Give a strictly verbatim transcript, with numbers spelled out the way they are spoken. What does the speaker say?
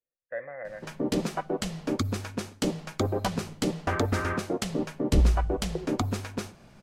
ไกลมากเลยนะ